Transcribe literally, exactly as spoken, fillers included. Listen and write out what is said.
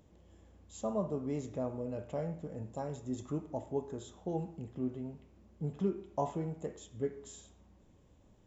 Some of the ways governments are trying to entice this group of workers home including include offering tax breaks